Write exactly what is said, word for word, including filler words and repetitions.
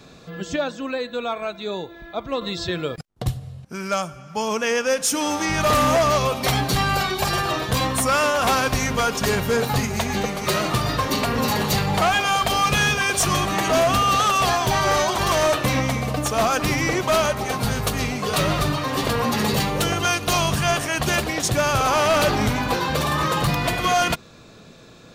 Monsieur Azoulay de la radio, applaudissez-le. Las monede ciuvironi, sani bacie fettia. Ai la monede ciuvironi, sani bacie fettia. Mi metto jejete miscali.